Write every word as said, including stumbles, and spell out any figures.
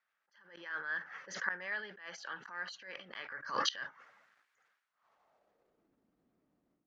Tabayama is primarily based on forestry and agriculture.